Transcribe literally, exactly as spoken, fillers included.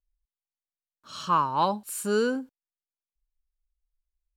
好词，